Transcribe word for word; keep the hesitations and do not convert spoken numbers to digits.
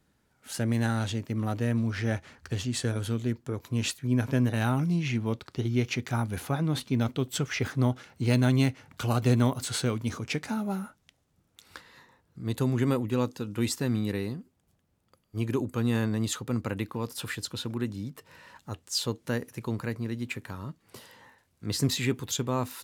v semináři ty mladé muže, kteří se rozhodli pro kněžství, na ten reálný život, který je čeká ve farnosti, na to, co všechno je na ně kladeno a co se od nich očekává? My to můžeme udělat do jisté míry. Nikdo úplně není schopen predikovat, co všechno se bude dít a co te, ty konkrétní lidi čeká. Myslím si, že potřeba v